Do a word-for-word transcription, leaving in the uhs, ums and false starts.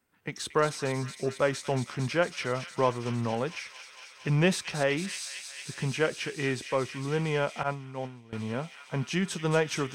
expressing or based on conjecture rather than knowledge. In this case, the conjecture is both linear and non-linear, and due to the nature of